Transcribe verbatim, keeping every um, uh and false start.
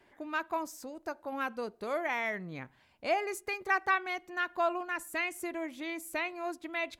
com uma consulta com a doutora Hérnia. Eles têm tratamento na coluna sem cirurgia e sem uso de medicamento.